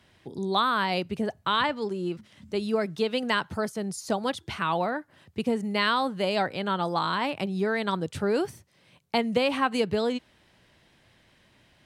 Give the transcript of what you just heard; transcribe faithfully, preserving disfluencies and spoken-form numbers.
lie, because I believe that you are giving that person so much power because now they are in on a lie and you're in on the truth, and they have the ability